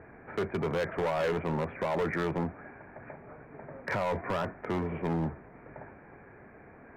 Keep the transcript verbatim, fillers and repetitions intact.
fitted of ex-wives and astrologers and chiropractors and